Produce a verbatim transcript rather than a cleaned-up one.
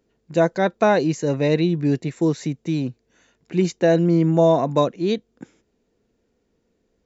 Jakarta is a very beautiful city please tell me more about it.